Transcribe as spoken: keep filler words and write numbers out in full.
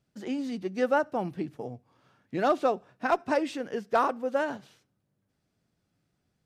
It's easy to give up on people. You know, so how patient is God with us?